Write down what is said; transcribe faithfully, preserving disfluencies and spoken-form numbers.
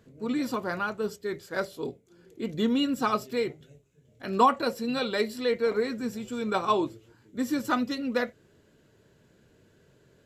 police of another state says so, it demeans our state. And not a single legislator raised this issue in the House. This is something that